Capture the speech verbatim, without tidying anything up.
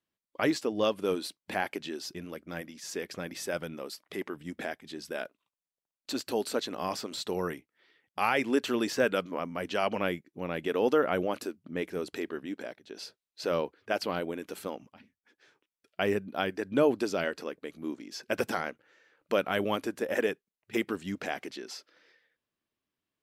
I used to love those packages in like ninety-six, ninety-seven, those pay-per-view packages that just told such an awesome story. I literally said uh, my job when I when I get older, I want to make those pay-per-view packages. So that's why I went into film. I, I had I had no desire to like make movies at the time, but I wanted to edit pay-per-view packages.